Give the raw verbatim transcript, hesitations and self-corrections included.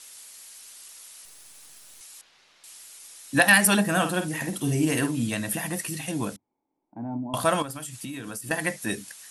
لا انا عايز اقول لك ان انا قلت لك دي حاجات قليله قوي، يعني في حاجات كتير حلوه. انا مؤخرا ما بسمعش كتير، بس في حاجات